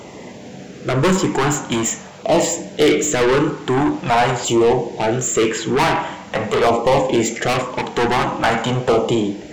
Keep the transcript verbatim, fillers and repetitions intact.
Number sequence is S eight seven two nine zero one six Y and date of birth is twelfth October nineteen thirty.